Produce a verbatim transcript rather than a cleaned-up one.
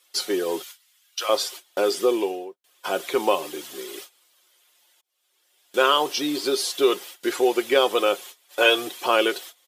field, just as the Lord had commanded me. Now Jesus stood before the governor, and Pilate